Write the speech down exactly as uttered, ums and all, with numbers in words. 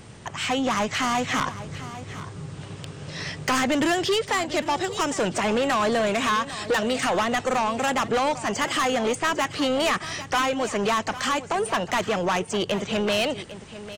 ให้ย้ายค่ายค่ะกลายเป็นเรื่องที่แฟนเคป๊อปให้ความสนใจไม่น้อยเลยนะคะหลังมีข่าวว่านักร้องระดับโลกสัญชาติไทยอย่างลิซ่าแบล็คพิงค์เนี่ยใกล้หมดสัญญากับค่ายต้นสังกัดอย่าง วาย จี Entertainment